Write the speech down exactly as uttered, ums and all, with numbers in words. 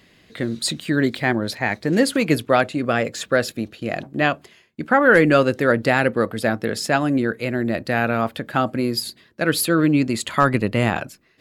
security cameras hacked. And this week is brought to you by ExpressVPN. Now, you probably already know that there are data brokers out there selling your internet data off to companies that are serving you these targeted ads.